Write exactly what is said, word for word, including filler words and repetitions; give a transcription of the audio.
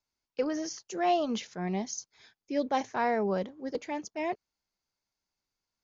It was a strange furnace, fueled by firewood, with a transparent